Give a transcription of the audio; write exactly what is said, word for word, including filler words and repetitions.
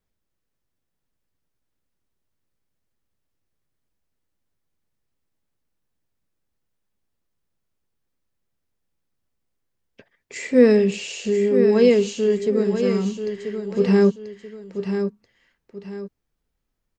确实，我也是基本上不太不太。